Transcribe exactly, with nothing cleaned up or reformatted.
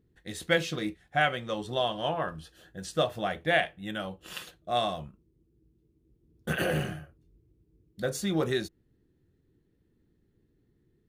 especially having those long arms and stuff like that, you know. Um, let's see what his